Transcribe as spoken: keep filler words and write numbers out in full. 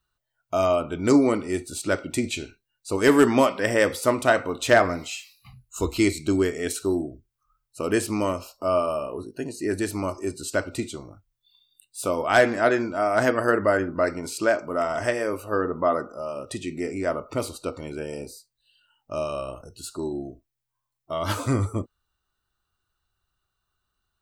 Uh, the new one is to Slap the Teacher. So every month they have some type of challenge for kids to do it at school. So this month, uh, I think it's, this month is the Slap the Teacher one. So I, I didn't, uh, I haven't heard about anybody getting slapped, but I have heard about a uh, teacher get, he got a pencil stuck in his ass, uh, at the school. Uh,